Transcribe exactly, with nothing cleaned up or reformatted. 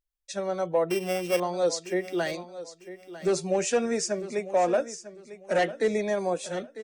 when a body moves along a straight line, this motion we simply call as rectilinear motion,